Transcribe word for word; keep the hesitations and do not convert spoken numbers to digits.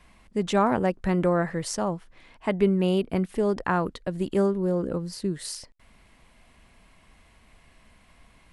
The jar, like Pandora herself, had been made and filled out of the ill will of Zeus.